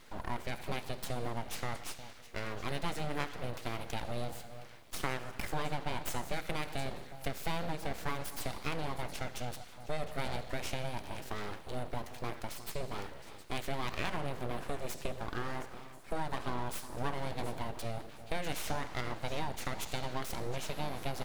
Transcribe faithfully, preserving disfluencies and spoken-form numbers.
or if you're connected to another church. Um, and it doesn't even have to be in Connecticut. We've traveled quite a bit. So if you're connected through family, through friends, to any other churches, we would greatly appreciate it if uh, you would be able to connect us to them. And if you're like, I don't even know who these people are, who are the hosts, what are they going to go do? Here's a short uh, video a church did of us in Michigan. It gives